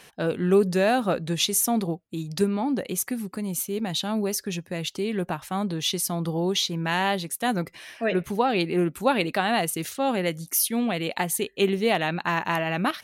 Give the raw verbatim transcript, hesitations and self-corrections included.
euh, l'odeur de chez Sandro. Et il demande, est-ce que vous connaissez, machin, où est-ce que je peux acheter le parfum de chez Sandro, chez Maje, et cetera. Donc, oui. le, pouvoir, il, le pouvoir, il est quand même assez fort et l'addiction, elle est assez élevée à la, à, à la marque.